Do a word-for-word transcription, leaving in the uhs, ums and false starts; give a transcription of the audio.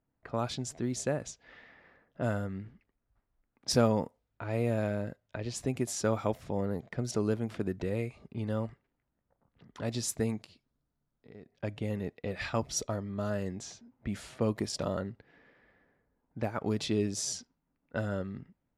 Colossians three says. Um, so I, uh, I just think it's so helpful when it comes to living for the day, you know. I just think, it, again, it, it helps our minds be focused on that which is um,